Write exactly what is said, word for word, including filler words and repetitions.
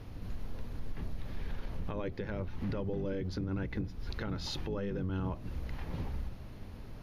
I like to have double legs, and then I can kind of splay them out.